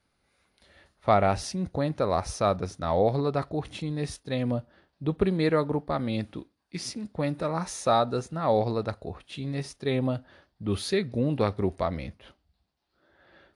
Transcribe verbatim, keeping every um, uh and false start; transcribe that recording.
Fará cinquenta laçadas na orla da cortina extrema do primeiro agrupamento e cinquenta laçadas na orla da cortina extrema do segundo agrupamento.